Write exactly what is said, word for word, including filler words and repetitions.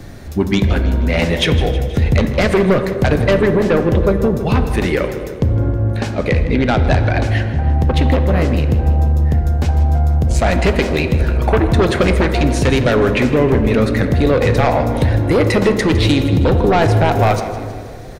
would be unmanageable, and every look out of every window would look like the W A P video. Okay, maybe not that bad, but you get what I mean. Scientifically, according to a twenty thirteen study by Rodrigo Ramirez Campillo et al., they attempted to achieve localized fat loss